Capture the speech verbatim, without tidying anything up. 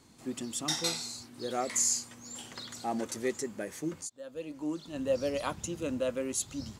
Sputum samples. The rats are motivated by foods. They are very good and they are very active and they are very speedy.